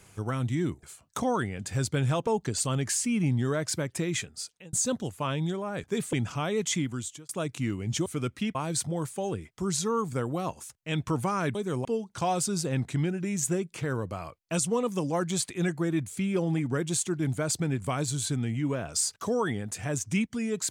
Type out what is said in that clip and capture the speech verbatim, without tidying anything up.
around you. Corient has been helped focus on exceeding your expectations and simplifying your life. They find high achievers just like you enjoy for the people lives more fully, preserve their wealth, and provide their local causes and communities they care about. As one of the largest integrated fee-only registered investment advisors in the U S, Corient has deeply experienced